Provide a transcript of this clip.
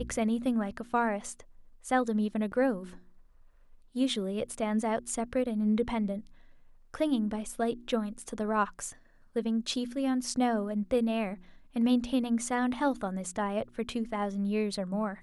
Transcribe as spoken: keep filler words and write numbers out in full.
It's anything like a forest, seldom even a grove. Usually it stands out separate and independent, clinging by slight joints to the rocks, living chiefly on snow and thin air, and maintaining sound health on this diet for two thousand years or more.